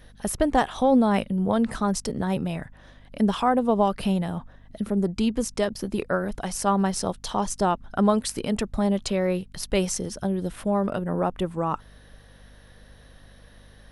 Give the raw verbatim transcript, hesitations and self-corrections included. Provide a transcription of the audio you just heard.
I spent that whole night in one constant nightmare, in the heart of a volcano, and from the deepest depths of the earth I saw myself tossed up amongst the interplanetary spaces under the form of an eruptive rock.